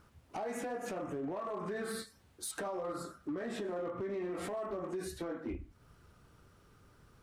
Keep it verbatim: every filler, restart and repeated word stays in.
I said something. One of these scholars mentioned an opinion in front of this twenty.